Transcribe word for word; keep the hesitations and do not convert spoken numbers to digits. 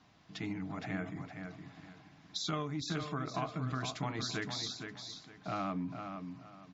and what have you. What have you. So he says, so for, he says for in verse twenty-six, um, um,